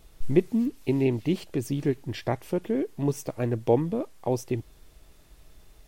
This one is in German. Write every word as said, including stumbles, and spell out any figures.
Mitten in dem dicht besiedelten Stadtviertel musste eine Bombe aus dem